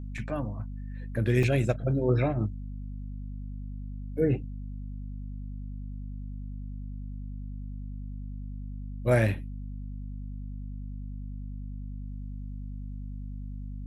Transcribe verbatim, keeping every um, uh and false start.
Je sais pas moi, quand les gens ils apprenaient aux gens oui. Ouais.